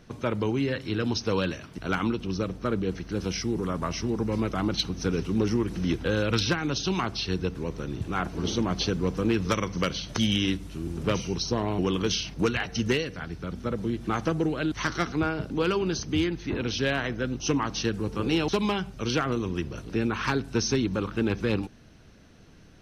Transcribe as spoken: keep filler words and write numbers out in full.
التربوية إلى مستوى لا. اللي عملته وزارة التربية في ثلاثة شهور ولا أربع شهور ربما ما تعملش خمس سنوات ومجهود كبير. آه رجعنا سمعة الشهادات الوطنية. نعرفوا سمعة الشهادة الوطنية تضررت برشا. كيت و عشرين بالمئة والغش والاعتداءات على الإطار التربوي. نعتبروا أن حققنا ولو نسبيا في إرجاع إذا سمعة الشهادة الوطنية ثم رجعنا للانضباط لأن حالة تسيب لقينا فيها